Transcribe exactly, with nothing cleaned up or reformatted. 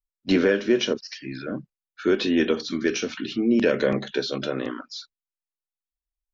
Die Weltwirtschaftskrise führte jedoch zum wirtschaftlichen Niedergang des Unternehmens.